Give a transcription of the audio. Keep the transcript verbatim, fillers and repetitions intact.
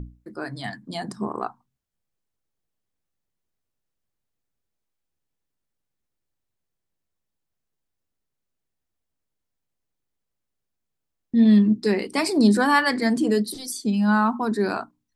这个年年头了。嗯，对，但是你说它的整体的剧情啊，或者